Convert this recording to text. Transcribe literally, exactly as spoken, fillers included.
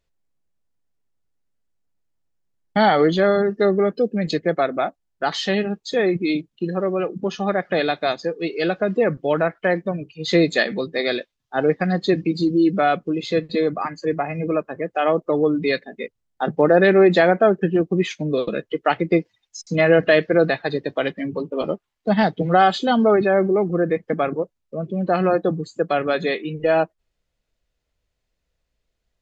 হ্যাঁ, ওই জায়গাগুলো তো তুমি যেতে পারবা। রাজশাহীর হচ্ছে এই এই কি ধরো বলে উপশহর একটা এলাকা আছে, ওই এলাকা দিয়ে বর্ডারটা একদম ঘেঁষেই যায় বলতে গেলে। আর ওইখানে হচ্ছে বিজিবি বা পুলিশের যে আনসারি বাহিনীগুলো থাকে তারাও টগল দিয়ে থাকে। আর বর্ডারের ওই জায়গাটাও খুবই খুবই সুন্দর, একটি প্রাকৃতিক সিনারিও টাইপেরও দেখা যেতে পারে তুমি বলতে পারো। তো হ্যাঁ, তোমরা আসলে আমরা ওই জায়গাগুলো ঘুরে দেখতে পারবো। এবং তুমি তাহলে হয়তো বুঝতে পারবা যে ইন্ডিয়া